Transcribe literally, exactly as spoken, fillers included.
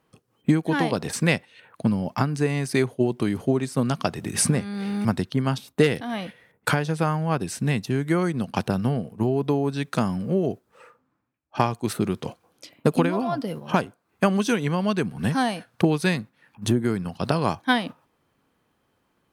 いうことがですね、はい、この安全衛生法という法律の中でですね、まあ、できまして、はい、会社さんはですね従業員の方の労働時間を把握すると。でこれは今までは、はい、いやもちろん今までもね、はい、当然従業員の方が、はい